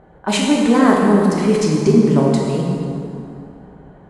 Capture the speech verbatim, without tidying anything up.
I should be glad one of the fifteen didn't belong to me.